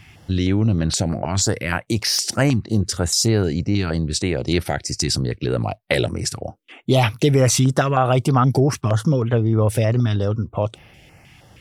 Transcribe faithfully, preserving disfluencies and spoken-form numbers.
levende, men som også er ekstremt interesseret i det at investere, og det er faktisk det, som jeg glæder mig allermest over. Ja, det vil jeg sige. Der var rigtig mange gode spørgsmål, da vi var færdige med at lave den pod.